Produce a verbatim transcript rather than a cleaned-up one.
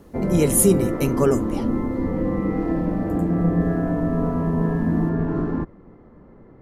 y el cine en Colombia.